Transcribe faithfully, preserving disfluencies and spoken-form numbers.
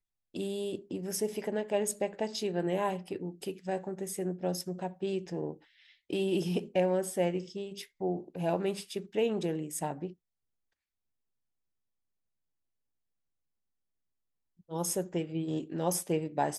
E, e você fica naquela expectativa, né? Ah, que, o que, que vai acontecer no próximo capítulo? E é uma série que, tipo, realmente te prende ali, sabe? Nossa, teve, nossa, teve ba-